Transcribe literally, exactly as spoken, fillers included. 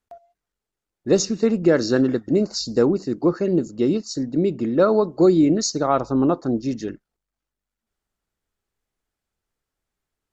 D asuter igerrzen lebni n tesdawit deg wakal n Bgayet seld mi yella waggoy-ines ɣer temnaḍt n Ǧiǧel.